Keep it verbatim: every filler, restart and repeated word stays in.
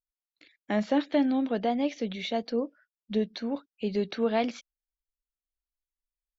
Un certain nombre d'annexes du château, de tours et de tourelles s'y trouvent.